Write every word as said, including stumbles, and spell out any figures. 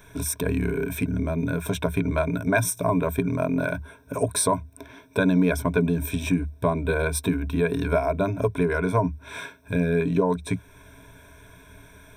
älskar ju filmen, första filmen mest, andra filmen också. Den är mer som att det blir en fördjupande studie i världen, upplever jag det som. Jag tycker